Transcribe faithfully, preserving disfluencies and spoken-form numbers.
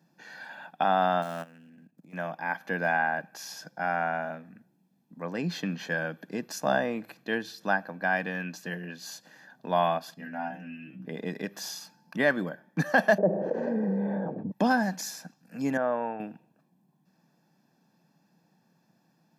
Um, you know, after that um, relationship, it's like there's lack of guidance, there's loss, you're not in, it, it's, you're everywhere. But, you know,